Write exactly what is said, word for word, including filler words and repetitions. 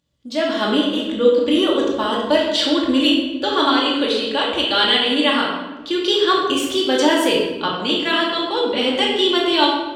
जब हमें एक लोकप्रिय उत्पाद पर छूट मिली तो हमारी खुशी का ठिकाना नहीं रहा, क्योंकि हम इसकी वजह से अपने ग्राहकों को बेहतर कीमतें